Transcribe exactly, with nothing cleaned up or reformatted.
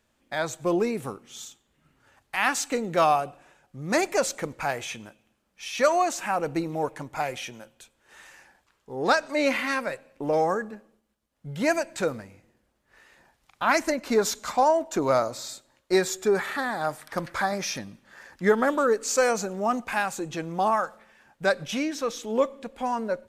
as believers, asking God, make us compassionate. Show us how to be more compassionate. Let me have it, Lord. Give it to me. I think His call to us is to have compassion. You remember it says in one passage in Mark that Jesus looked upon the